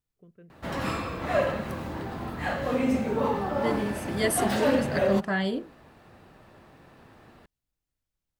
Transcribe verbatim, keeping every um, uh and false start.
contando. Delícia. E a segunda, a contar aí?